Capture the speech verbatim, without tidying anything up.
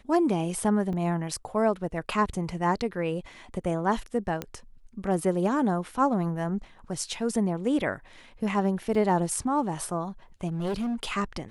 One day some of the mariners quarreled with their captain to that degree that they left the boat. Brasiliano, following them, was chosen their leader, who having fitted out a small vessel, they made him captain.